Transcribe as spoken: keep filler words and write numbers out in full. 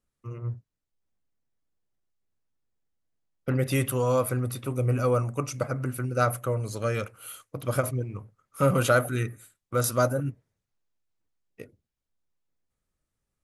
مم. فيلم تيتو، اه فيلم تيتو جميل قوي. انا ما كنتش بحب الفيلم ده على فكره وانا صغير، كنت بخاف منه. مش عارف ليه. بس بعدين